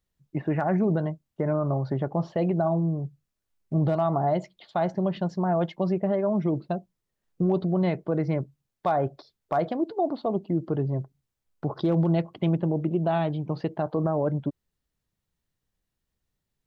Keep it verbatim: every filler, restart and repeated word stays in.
Isso já ajuda, né? Querendo ou não, você já consegue dar um, um dano a mais que te faz ter uma chance maior de conseguir carregar um jogo, sabe? Um outro boneco, por exemplo, Pyke. Pyke é muito bom pro solo kill, por exemplo. Porque é um boneco que tem muita mobilidade, então você tá toda hora em tudo.